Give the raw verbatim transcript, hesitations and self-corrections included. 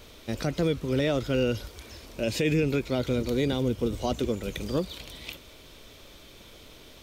கட்டமைப்புகளை அவர்கள் செய்து கொண்டிருக்கிறார்கள் என்றதை நாம் இப்பொழுது பார்த்து கொண்டிருக்கின்றோம்.